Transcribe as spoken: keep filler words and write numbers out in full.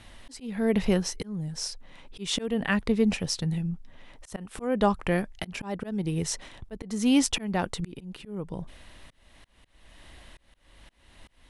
As he heard of his illness, he showed an active interest in him, sent for a doctor, and tried remedies, but the disease turned out to be incurable.